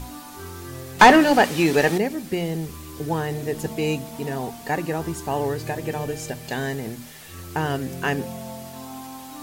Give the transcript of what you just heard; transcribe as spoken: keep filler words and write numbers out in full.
I don't know about you, but I've never been one that's a big, you know, got to get all these followers, got to get all this stuff done. And um, I'm